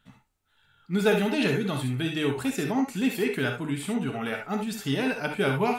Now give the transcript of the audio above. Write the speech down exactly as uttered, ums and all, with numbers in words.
Nous avions déjà vu dans une vidéo précédente l'effet que la pollution durant l'ère industrielle a pu avoir